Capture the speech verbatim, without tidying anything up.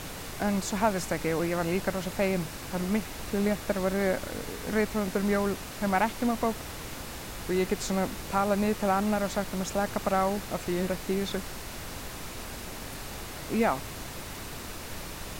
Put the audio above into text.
en svo hafðist ekki og ég var líka rosa fegin. Það er miklu léttar að vera rithöfundur um jól þegar maður er ekki með bók og ég get svona talað niður til annar og sagt að maður slaka bara á af því ég er ekki í þessu. Já.